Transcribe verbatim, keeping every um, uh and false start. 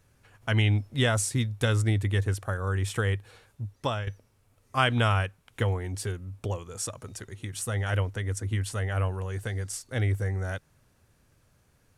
I mean, yes, he does need to get his priorities straight, but I'm not going to blow this up into a huge thing. I don't think it's a huge thing. I don't really think it's anything that